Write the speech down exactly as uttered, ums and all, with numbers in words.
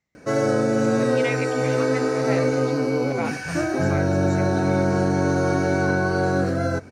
You know, if you haven't heard about the possible science of